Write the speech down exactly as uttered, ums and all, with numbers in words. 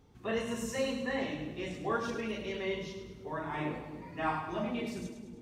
But it's the same thing. It's worshiping an image or an idol. Now, let me give you some